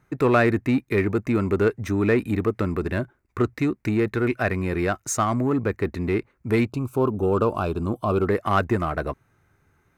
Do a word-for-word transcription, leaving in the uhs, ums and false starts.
ആയിരത്തി തൊള്ളായിരത്തി എഴുപത്തിയൊൻപത് ജൂലൈ ഇരുപത്തൊൻപതിന് പൃഥ്വി തിയേറ്ററിൽ അരങ്ങേറിയ സാമുവൽ ബെക്കറ്റിന്റെ വെയ്റ്റിംഗ് ഫോർ ഗോഡോ ആയിരുന്നു അവരുടെ ആദ്യ നാടകം.